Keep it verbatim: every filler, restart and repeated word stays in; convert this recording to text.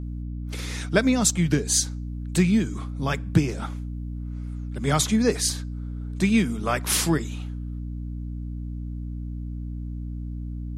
Let me ask you this. Do you like beer? Let me ask you this. Do you like free?